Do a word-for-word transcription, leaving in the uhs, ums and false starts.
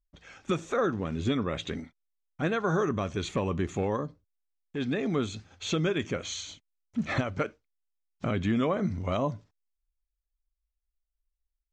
The third one is interesting. I never heard about this fellow before. His name was Psammiticus. But uh, do you know him? Well,